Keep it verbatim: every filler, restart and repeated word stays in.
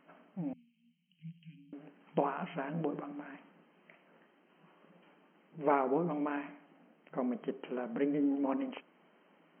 tỏa sáng bụi bằng mai. Vào bụi bằng mai, còn mình dịch là bringing morning.